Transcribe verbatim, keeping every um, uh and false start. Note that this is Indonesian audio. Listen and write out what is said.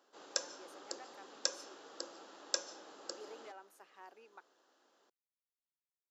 Biasanya kan kami cuci piring dalam sehari mak